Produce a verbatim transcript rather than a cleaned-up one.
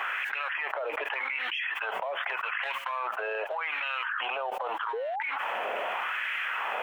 De la fiecare câte mingi de basket, de fotbal, de oină, fileu pentru timp.